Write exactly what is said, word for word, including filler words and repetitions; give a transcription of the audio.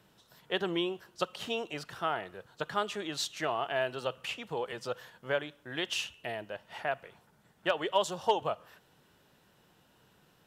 It means the king is kind, the country is strong, and the people is uh, very rich and happy. Yeah, we also hope uh,